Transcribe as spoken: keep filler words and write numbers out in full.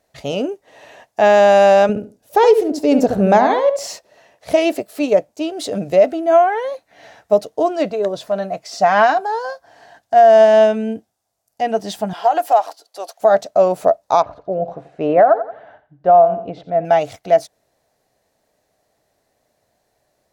ging. Uh, vijfentwintig maart geef ik via Teams een webinar. Wat onderdeel is van een examen. Um, en dat is van half acht tot kwart over acht ongeveer. Dan is met mij gekletst.